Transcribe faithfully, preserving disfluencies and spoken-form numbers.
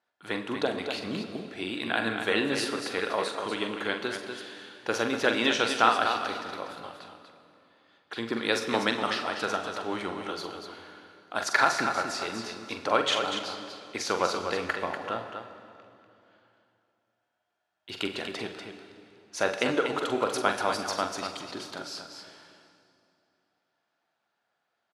Wenn du deine Knie-O P in einem Wellness-Hotel auskurieren könntest, das ein italienischer Star-Architekt entworfen hat. Klingt im ersten Moment nach Schweizer Sanatorium oder so. Als Kassenpatient in Deutschland ist sowas undenkbar, oder? Ich gebe dir einen Tipp. Seit Ende Oktober zweitausendzwanzig gibt es das.